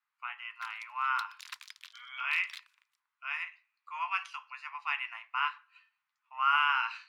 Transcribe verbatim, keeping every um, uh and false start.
Friday Night ว่าเฮ้ยเฮ้ยกูว่าวันศุกร์ไม่ใช่เพราะ Friday Night ป่ะเพราะว่า